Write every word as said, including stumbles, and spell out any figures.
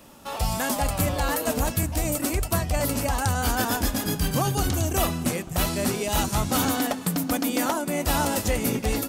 नंद के लाल भग तेरी पगरिया, वो रोके धगरिया हमार बनिया में ना जाइबे।